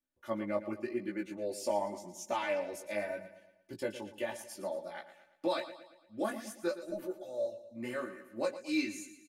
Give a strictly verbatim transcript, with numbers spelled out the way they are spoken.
coming up with the individual songs and styles and potential guests and all that. But what is the overall narrative? What is